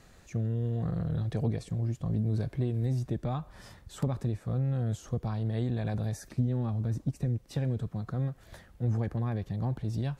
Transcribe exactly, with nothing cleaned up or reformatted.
Euh, interrogation ou juste envie de nous appeler, n'hésitez pas, soit par téléphone, soit par email à l'adresse client arobase x t m tiret moto point com. On vous répondra avec un grand plaisir.